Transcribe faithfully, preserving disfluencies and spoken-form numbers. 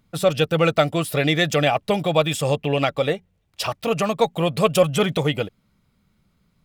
Professor ଯେତେବେଳେ ତାଙ୍କୁ ଶ୍ରେଣୀରେ ଜଣେ ଆତଙ୍କବାଦୀ ସହ ତୁଳନା କଲେ, ଛାତ୍ର ଜଣକ କ୍ରୋଧ ଜର୍ଜରିତ ହୋଇଗଲେ।